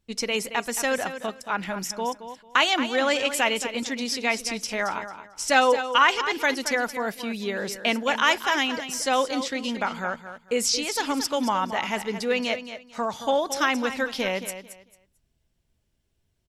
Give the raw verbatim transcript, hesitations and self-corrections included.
to today's episode of Hooked on Homeschool. I am really excited to introduce you guys to Tara. So I have been friends with Tara for a few years, and what I find so intriguing about her is she is a homeschool mom that has been doing it her whole time with her kids.